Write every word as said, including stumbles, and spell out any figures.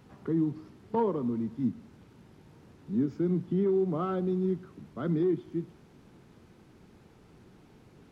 в сторону летит. Не сынки у маменек помещить.